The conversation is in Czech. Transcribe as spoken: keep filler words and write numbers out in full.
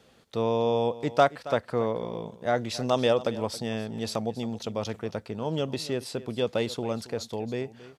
To i tak, tak já když jsem tam jel, tak vlastně mě samotnému třeba řekli taky, no měl by si jet se podívat, tady jsou Lénské stolby,